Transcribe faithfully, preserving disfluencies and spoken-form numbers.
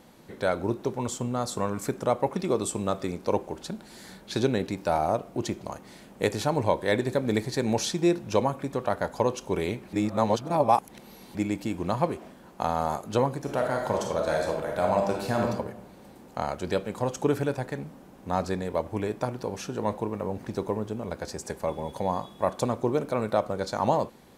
একটা গুরুত্বপূর্ণ সুন্নাহ সুনানুল ফিতরা প্রকৃতিগত সুন্নাহ তিনি তরক করছেন, সেজন্য এটি তার উচিত নয়। এহতেশামুল হক এডি থেকে আপনি লিখেছেন, মসজিদের জমাকৃত টাকা খরচ করে নামাজ পড়া দিলে কি গুনাহ হবে? জমাকৃত টাকা খরচ করা জায়েজ হবে না, এটা আমানতের খেয়ানত হবে। যদি আপনি খরচ করে ফেলে থাকেন না জেনে বা ভুলে, তাহলে তো অবশ্যই জমা করবেন এবং কৃতকর্মের জন্য আল্লাহর কাছে ইস্তেগফার করবেন, ক্ষমা প্রার্থনা করবেন, কারণ এটা আপনার কাছে আমানত।